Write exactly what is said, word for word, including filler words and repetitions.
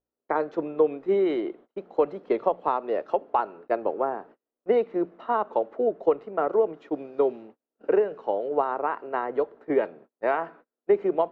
การชุมนุมที่ที่คนที่เขียนข้อความเนี่ยเขาปั่นกันบอกว่านี่คือภาพของผู้คนที่มาร่วมชุมนุมเรื่องของวาระนายกเถื่อนนะนี่คือม็อบ